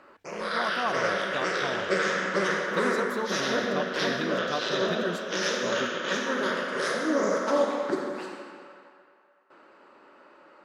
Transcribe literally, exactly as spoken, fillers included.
rock auto dot com. Today's episode is one of the top ten hitters and top ten pitchers.